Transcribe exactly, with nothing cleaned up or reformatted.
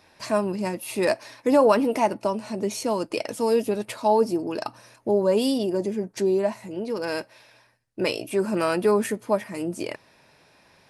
看不下去，而且我完全 get 不到他的笑点，所以我就觉得超级无聊。我唯一一个就是追了很久的美剧，可能就是《破产姐》。